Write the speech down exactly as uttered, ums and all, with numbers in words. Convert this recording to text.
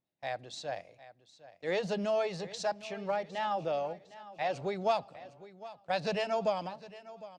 have to say. There is a noise exception right now, though, as we welcome President Obama